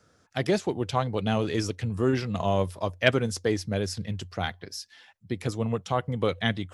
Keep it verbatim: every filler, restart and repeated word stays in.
I guess what we're talking about now is the conversion of, of evidence-based medicine into practice. Because when we're talking about anti